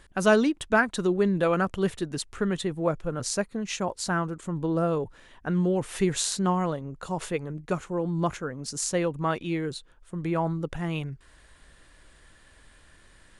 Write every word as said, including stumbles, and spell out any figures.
As I leaped back to the window and uplifted this primitive weapon, a second shot sounded from below, and more fierce snarling, coughing, and guttural mutterings assailed my ears from beyond the pane.